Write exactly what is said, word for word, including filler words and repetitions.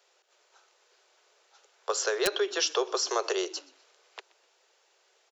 Посоветуйте, что посмотреть.